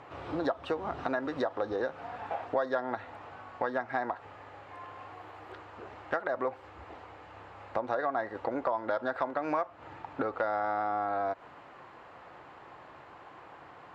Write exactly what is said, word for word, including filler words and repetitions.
nó dọc xuống á. Anh em biết dọc là vậy á, hoa văn này, hoa văn hai mặt rất đẹp luôn. Tổng thể con này cũng còn đẹp nha, không cắn mớp được. À...